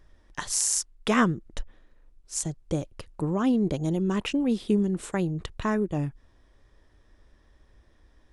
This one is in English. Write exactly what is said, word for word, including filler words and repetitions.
"A scamp," said Dick, grinding an imaginary human frame to powder.